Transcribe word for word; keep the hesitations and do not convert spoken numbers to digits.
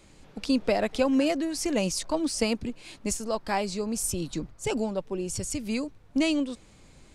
O que impera aqui é o medo e o silêncio, como sempre, nesses locais de homicídio. Segundo a Polícia Civil, nenhum dos